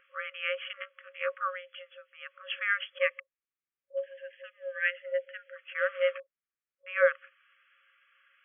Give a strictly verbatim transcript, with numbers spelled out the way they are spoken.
radiation into the upper reaches of the atmosphere is checked, causes a sudden rise in the temperature hitting the Earth.